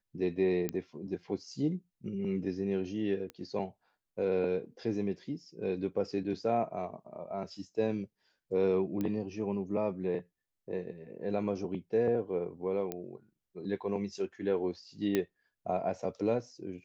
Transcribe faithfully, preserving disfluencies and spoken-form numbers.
des, des, des, fo- des fossiles, hum, des énergies euh, qui sont euh, très émettrices, euh, de passer de ça à, à un système euh, où l'énergie renouvelable est, est- est la majoritaire, euh, voilà, où l'économie circulaire aussi a, a sa place. Je